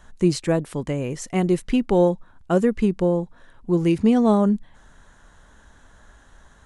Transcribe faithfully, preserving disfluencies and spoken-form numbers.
these dreadful days. And if people, other people, will leave me alone